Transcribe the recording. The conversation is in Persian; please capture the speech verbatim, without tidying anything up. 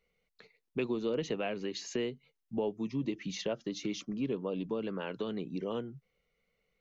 به گزارش ورزش سه با وجود پیشرفت چشمگیر والیبال مردان ایران